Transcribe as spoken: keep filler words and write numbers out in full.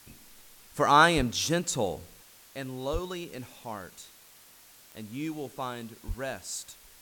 For I am gentle and lowly in heart, and you will find rest